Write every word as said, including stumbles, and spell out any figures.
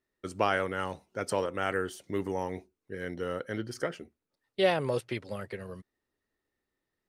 his bio now. That's all that matters. Move along and uh, end a discussion. Yeah, most people aren't going to remember.